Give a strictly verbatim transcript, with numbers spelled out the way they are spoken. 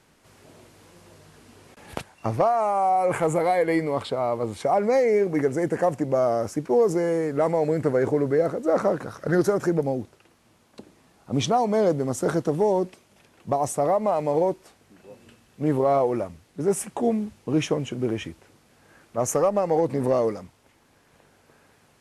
אבל חזרה אלינו עכשיו, אז שאל מאיר, בגלל זה התעכבתי בסיפור הזה, למה אומרים תברכו ביחד? זה אחר כך. אני רוצה להתחיל במהות. המשנה אומרת במסכת אבות, בעשרה מאמרות נברא העולם. וזה סיכום ראשון של בראשית. בעשרה מאמרות נברא העולם.